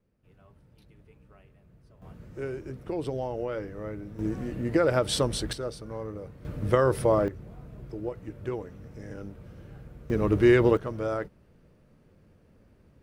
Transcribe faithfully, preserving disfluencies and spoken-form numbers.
you know, you do things right and so on. It goes a long way, right? You, you got to have some success in order to verify the what you're doing, and you know, to be able to come back